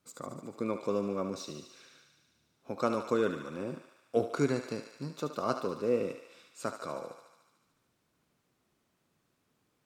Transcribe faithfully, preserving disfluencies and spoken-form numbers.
ですか。僕の子供がもし他の子よりもね遅れて、ね、ちょっと後でサッカーを